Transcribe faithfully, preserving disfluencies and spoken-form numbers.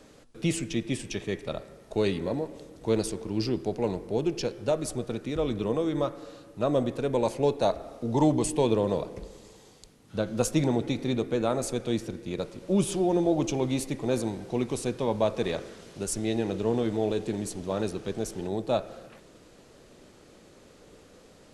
tisuće i tisuće hektara koje imamo, koje nas okružuju poplavnog područja, da bismo tretirali dronovima, nama bi trebala flota u grubo sto dronova. Da, da stignemo u tih tri do pet dana sve to istretirati. Uz svu onu moguću logistiku, ne znam koliko setova baterija da se mijenja na dronovima, on leti, mislim, dvanaest do petnaest minuta.